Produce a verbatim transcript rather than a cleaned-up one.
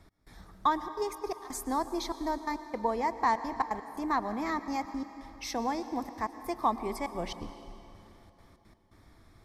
آنها یک سری اسناد نشان دادند که باید برای بررسی موانع امنیتی شما یک متخصص کامپیوتر باشید.